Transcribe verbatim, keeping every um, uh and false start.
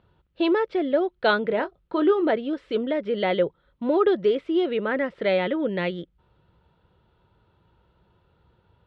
హిమాచల్లో కాంగ్రా, కులు మరియు సిమ్లా జిల్లాల్లో మూడు దేశీయ విమానాశ్రయాలు ఉన్నాయి.